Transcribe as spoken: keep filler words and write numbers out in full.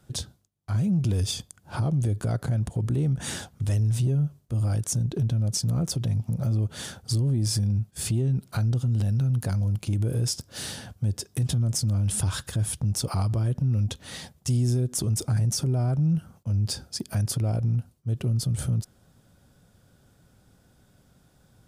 Eigentlich haben wir gar kein Problem, wenn wir bereit sind, international zu denken. Also so wie es in vielen anderen Ländern gang und gäbe ist, mit internationalen Fachkräften zu arbeiten und diese zu uns einzuladen und sie einzuladen, mit uns und für uns